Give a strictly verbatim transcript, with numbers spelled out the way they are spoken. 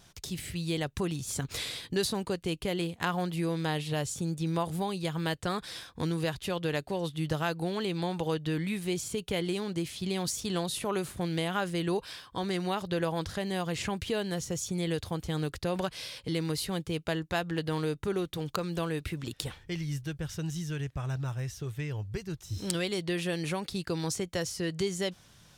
qui fuyait la police. De son côté, Calais a rendu hommage à Cindy Morvan hier matin. En ouverture de la course du Dragon, les membres de l'U V C Calais ont défilé en silence sur le front de mer à vélo en mémoire de leur entraîneur et championne assassinée le trente et un octobre. L'émotion était palpable dans le peloton comme dans le public. Élise, deux personnes isolées par la marée sauvées en baie d'Authie. Oui, les deux jeunes gens qui commençaient à se déshabiller